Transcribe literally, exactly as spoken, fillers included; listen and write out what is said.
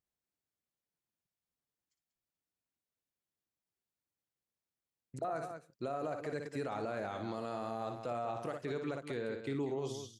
لا لا لا، كده كتير عليا يا عم. انا انت هتروح تجيب لك كيلو رز